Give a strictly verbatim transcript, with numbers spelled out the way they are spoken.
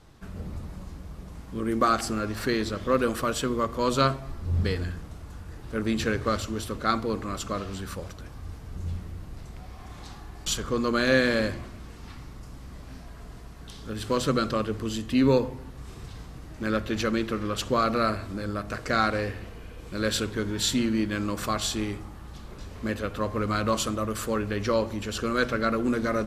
un rimbalzo, una difesa, però devono fare sempre qualcosa bene per vincere qua su questo campo contro una squadra così forte. Secondo me la risposta abbiamo trovato in positivo nell'atteggiamento della squadra, nell'attaccare, nell'essere più aggressivi, nel non farsi mettere troppo le mani addosso, andare fuori dai giochi. Cioè, secondo me tra gara uno e gara